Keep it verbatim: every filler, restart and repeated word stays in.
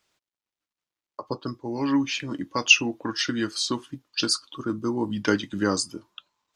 A potem położył się i patrzył ukroczywie w sufit, przez który było widać gwiazdy.